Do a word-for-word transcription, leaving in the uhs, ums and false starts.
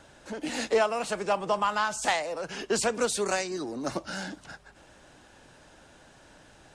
E allora ci vediamo domani sera, sempre su Rai uno.